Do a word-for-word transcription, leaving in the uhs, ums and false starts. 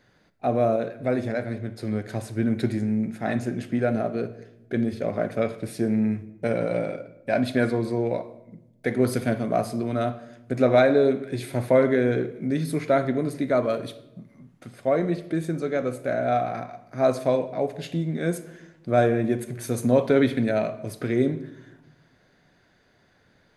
Aber weil ich halt einfach nicht mit so eine krasse Bindung zu diesen vereinzelten Spielern habe, bin ich auch einfach ein bisschen, äh, ja, nicht mehr so, so der größte Fan von Barcelona. Mittlerweile, ich verfolge nicht so stark die Bundesliga, aber ich freue mich ein bisschen sogar, dass der H S V aufgestiegen ist, weil jetzt gibt es das Nordderby. Ich bin ja aus Bremen.